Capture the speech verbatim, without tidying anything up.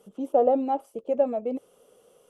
في سلام نفسي كده ما بين